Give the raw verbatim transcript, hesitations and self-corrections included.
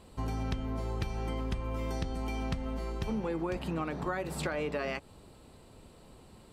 We're working on a Great Australia Day